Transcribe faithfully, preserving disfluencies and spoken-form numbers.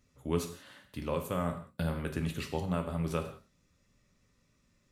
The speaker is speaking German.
Kurs. Die Läufer, äh, mit denen ich gesprochen habe, haben gesagt,